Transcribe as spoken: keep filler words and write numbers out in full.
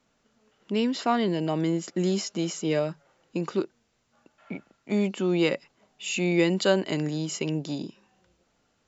Names found in The nominees' list This Year include Yu Zhuye Xu Yuan Zhen and Lee Seng Gee